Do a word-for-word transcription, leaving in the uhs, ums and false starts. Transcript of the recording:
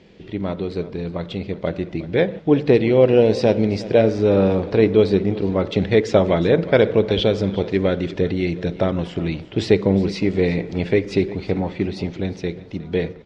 Prima doză de vaccin hepatitic B. Ulterior se administrează trei doze dintr-un vaccin hexavalent care protejează împotriva difteriei, tetanusului, tusei convulsive, infecției cu Haemophilus influenzae tip B